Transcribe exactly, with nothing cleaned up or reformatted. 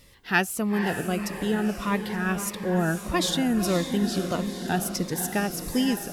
has someone that would like to be on the podcast, or questions or things you'd love us to discuss, please